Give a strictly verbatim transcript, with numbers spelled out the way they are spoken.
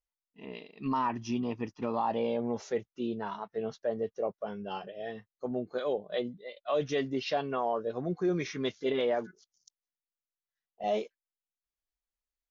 eh, margine per trovare un'offertina per non spendere troppo e andare, eh. Comunque, oh, è il- è- oggi è il diciannove, comunque io mi ci metterei a... eh,